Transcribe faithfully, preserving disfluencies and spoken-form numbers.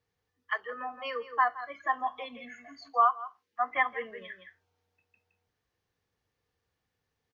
a demandé au pape récemment élu François d'intervenir.